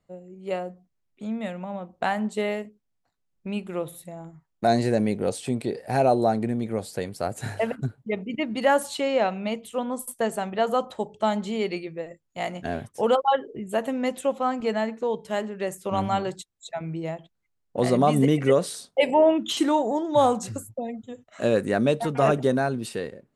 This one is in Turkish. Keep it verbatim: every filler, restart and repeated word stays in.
Ya bilmiyorum ama bence Migros ya. Bence de Migros. Çünkü her Allah'ın günü Migros'tayım zaten. Evet ya, bir de biraz şey ya, metro nasıl desem biraz daha toptancı yeri gibi. Yani Evet. oralar zaten, metro falan genellikle otel, Hı hı. restoranlarla çalışan bir yer. O Yani zaman biz Migros. eve on kilo un mu alacağız sanki? Evet ya, metro daha genel bir şey.